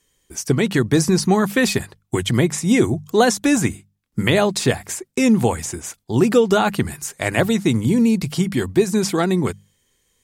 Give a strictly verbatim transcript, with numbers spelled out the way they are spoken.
is to make your business more efficient, which makes you less busy. Mail checks, invoices, legal documents, and everything you need to keep your business running with